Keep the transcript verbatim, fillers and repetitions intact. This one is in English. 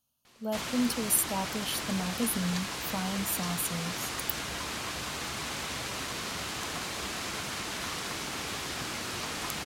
led them to establish the magazine Flying Saucers.